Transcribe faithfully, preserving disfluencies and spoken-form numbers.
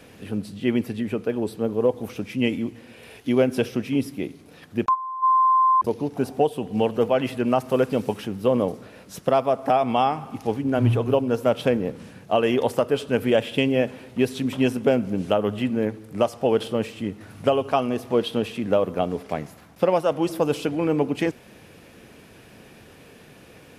tysiąc dziewięćset dziewięćdziesiątego ósmego roku w Szczucinie i, i Łęce Szczucińskiej, gdy w okrutny sposób mordowali siedemnastoletnią pokrzywdzoną. Sprawa ta ma i powinna mieć ogromne znaczenie, ale jej ostateczne wyjaśnienie jest czymś niezbędnym dla rodziny, dla społeczności, dla lokalnej społeczności i dla organów państwa. Sprawa zabójstwa ze szczególnym okrucieństwem